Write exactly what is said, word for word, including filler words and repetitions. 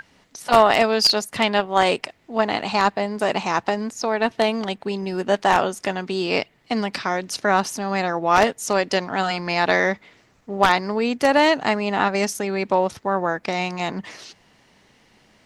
So it was just kind of like, when it happens, it happens sort of thing. Like, we knew that that was going to be in the cards for us no matter what, so it didn't really matter when we did it. I mean, obviously we both were working, and